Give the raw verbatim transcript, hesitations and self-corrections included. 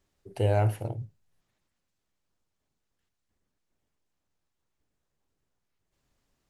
بتاع ف...